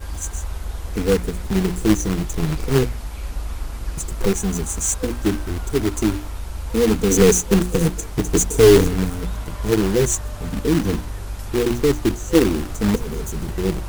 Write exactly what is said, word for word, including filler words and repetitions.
The work of communication between parties to persons of suspected integrity and a business, in fact, which was carrying out the high risk of the agent were entrusted solely to members of the board of